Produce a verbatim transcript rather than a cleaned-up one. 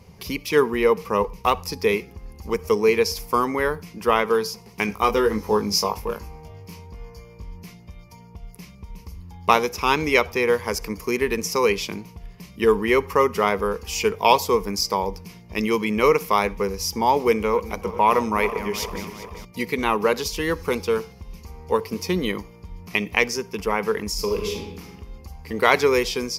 keeps your Rio Pro up to date with the latest firmware, drivers, and other important software. By the time the updater has completed installation, your Rio Pro driver should also have installed, and you'll be notified with a small window at the bottom right of your screen. You can now register your printer, or continue and exit the driver installation. Congratulations,